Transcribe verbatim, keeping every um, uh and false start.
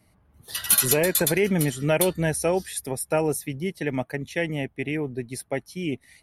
За это время международное сообщество стало свидетелем окончания периода деспотии